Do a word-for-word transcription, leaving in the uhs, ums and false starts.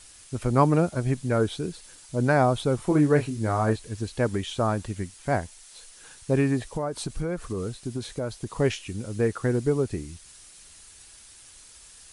The phenomena of hypnosis are now so fully recognized as established scientific facts that it is quite superfluous to discuss the question of their credibility.